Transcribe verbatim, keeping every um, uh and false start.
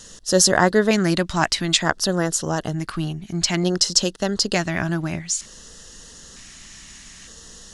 So Sir Agravaine laid a plot to entrap Sir Launcelot and the Queen, intending to take them together unawares.